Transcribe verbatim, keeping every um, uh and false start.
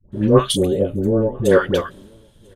mostly of rural territory.